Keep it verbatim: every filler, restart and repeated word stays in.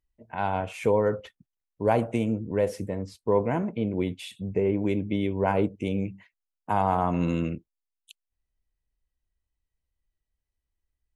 a short writing residence program in which they will be writing um,